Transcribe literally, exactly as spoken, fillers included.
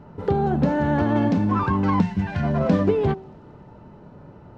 toda.